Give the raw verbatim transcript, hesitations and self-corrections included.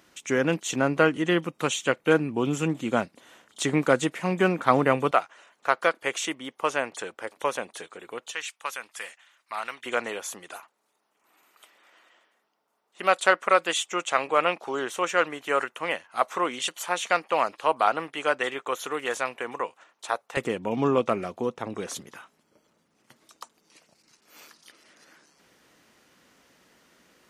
제주에는 지난달 일 일부터 시작된 몬순 기간, 지금까지 평균 강우량보다 각각 백십이 퍼센트, 백 퍼센트 그리고 칠십 퍼센트의 많은 비가 내렸습니다. 히마찰 프라데시주 장관은 구 일 소셜미디어를 통해 앞으로 이십사 시간 동안 더 많은 비가 내릴 것으로 예상되므로 자택에 머물러 달라고 당부했습니다.